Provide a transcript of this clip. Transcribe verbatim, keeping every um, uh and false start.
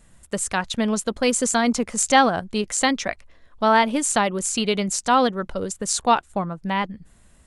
The Scotchman was the place assigned to Costello, the eccentric, while at his side was seated in stolid repose the squat form of Madden.